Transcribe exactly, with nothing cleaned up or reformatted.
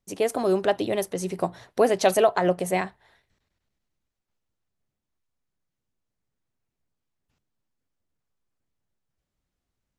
Si quieres como de un platillo en específico, puedes echárselo a lo que sea.